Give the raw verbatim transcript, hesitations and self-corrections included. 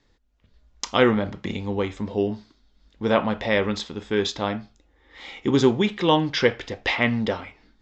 I remember being away from home, without my parents for the first time. It was a week-long trip to Pendine,